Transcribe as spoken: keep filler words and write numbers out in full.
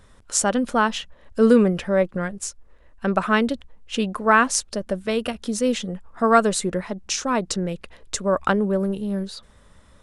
A sudden flash illumined her ignorance, and behind it she grasped at the vague accusation her other suitor had tried to make to her unwilling ears.